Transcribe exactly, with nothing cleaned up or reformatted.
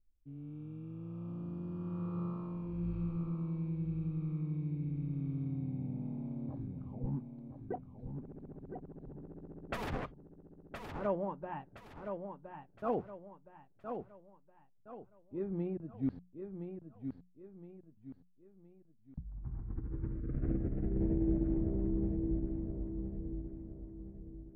I don't want that. I don't want that. No. I don't want that. No. I don't want that. No. Give me the juice. Give me the juice. Give me the juice. Give me the juice.